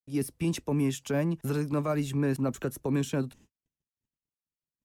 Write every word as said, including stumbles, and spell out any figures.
jest pięć pomieszczeń. Zrezygnowaliśmy na przykład z pomieszczenia